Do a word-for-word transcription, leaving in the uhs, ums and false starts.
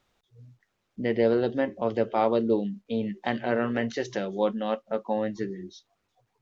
The development of the power loom in and around Manchester was not a coincidence.